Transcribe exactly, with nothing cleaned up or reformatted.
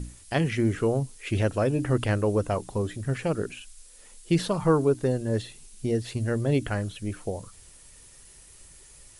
As usual, she had lighted her candle without closing her shutters. He saw her within as he had seen her many times before.